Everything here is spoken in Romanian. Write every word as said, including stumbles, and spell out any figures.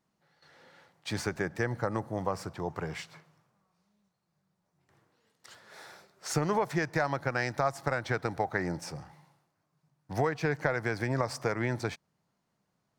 ci să te temi ca nu cumva să te oprești. Să nu vă fie teamă că înaintați prea încet în pocăință. Voi cei care veți veni la stăruință și